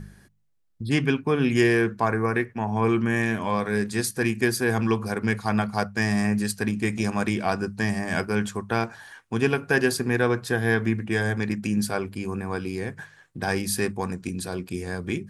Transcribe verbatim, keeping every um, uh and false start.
जी बिल्कुल, ये पारिवारिक माहौल में और जिस तरीके से हम लोग घर में खाना खाते हैं, जिस तरीके की हमारी आदतें हैं, अगर छोटा, मुझे लगता है जैसे मेरा बच्चा है, अभी बिटिया है मेरी, तीन साल की होने वाली है, ढाई से पौने तीन साल की है अभी।